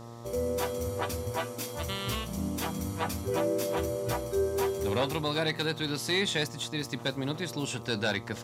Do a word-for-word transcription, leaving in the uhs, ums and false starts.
Добро утро, България, където и да си. шест и четиридесет и пет минути, слушате Дарик Кафе.